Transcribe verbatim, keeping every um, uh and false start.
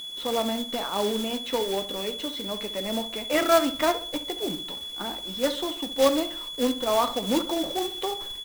solamente a un hecho u otro hecho, sino que tenemos que erradicar este punto, ¿ah? Y eso supone un trabajo muy conjunto